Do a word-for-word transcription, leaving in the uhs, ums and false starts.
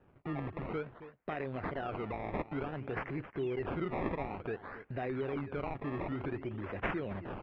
Ulf pare una frase da aspirante scrittore frustrate dai reiterati rifiuti di pubblicazione.